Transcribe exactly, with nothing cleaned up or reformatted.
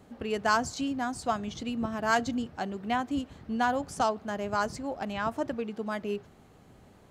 પ્રિયદાસજીના સ્વામી શ્રી મહારાજની અનુજ્ઞાથી નારોગ સાઉથના રહેવાસીઓ અને આફત પીડિતો માટે